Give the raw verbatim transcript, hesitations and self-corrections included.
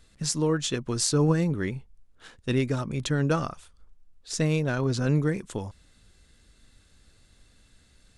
His lordship was so angry that he got me turned off, saying I was ungrateful.